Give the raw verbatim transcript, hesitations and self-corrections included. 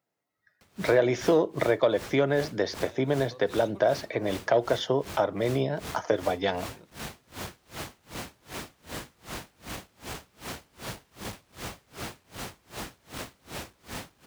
Realizó recolecciones de especímenes de plantas en el Cáucaso, Armenia, Azerbaiyán.